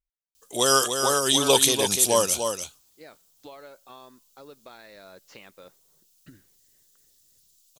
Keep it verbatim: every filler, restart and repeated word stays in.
Where where, where are you where located, are you located in, Florida? in Florida? Yeah, Florida. Um, I live by uh, Tampa.